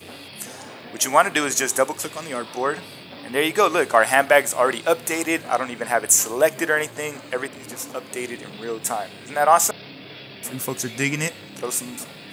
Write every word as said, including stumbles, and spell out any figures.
What you want to do is just double click on the artboard, and there you go. Look, our handbag's already updated. I don't even have it selected or anything. Everything's just updated in real time. Isn't that awesome? Some folks are digging it. Throw some